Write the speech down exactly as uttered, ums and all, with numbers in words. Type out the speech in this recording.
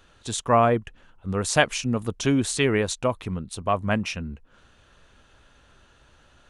described and the reception of the two serious documents above mentioned.